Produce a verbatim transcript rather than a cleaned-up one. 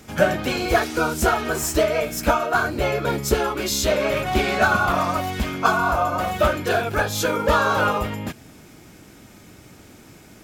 Heard the echoes of mistakes call our name until we shake it off, off, under pressure, whoa.